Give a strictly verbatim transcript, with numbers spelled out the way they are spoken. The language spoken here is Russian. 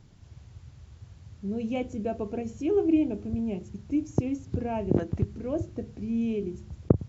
но я тебя попросила время поменять и ты все исправила ты просто прелесть